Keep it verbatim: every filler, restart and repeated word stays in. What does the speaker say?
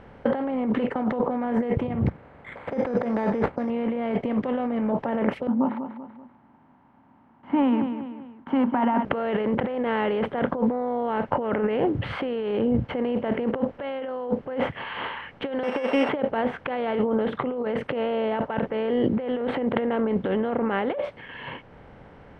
también implica un poco más de tiempo, que tú tengas disponibilidad de tiempo, lo mismo para el fútbol. Sí, sí, para poder entrenar y estar como acorde, sí, se necesita tiempo, pero pues yo no sé si sepas que hay algunos clubes que aparte del- de los entrenamientos normales,